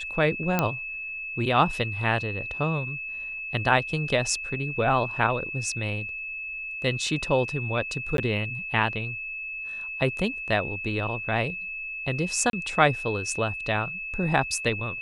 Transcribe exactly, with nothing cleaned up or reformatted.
worked quite well. We often had it at home, and I can guess pretty well how it was made." Then she told him what to put in, adding, "I think that will be all right, and if some trifle is left out, perhaps they won't